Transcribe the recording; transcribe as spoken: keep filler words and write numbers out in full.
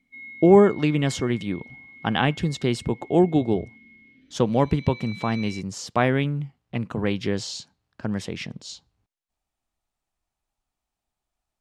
or leaving us a review on iTunes, Facebook, or Google so more people can find these inspiring and courageous conversations.